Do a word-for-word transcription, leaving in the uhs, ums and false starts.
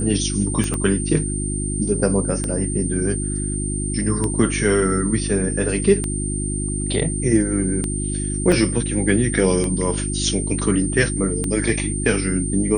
Et je joue beaucoup sur le collectif, notamment grâce à l'arrivée de, du nouveau coach euh, Luis Enrique. Ok. Et euh, ouais, je pense qu'ils vont gagner car euh, bah, en fait, ils sont contre l'Inter, mal- malgré que l'Inter, je dénigre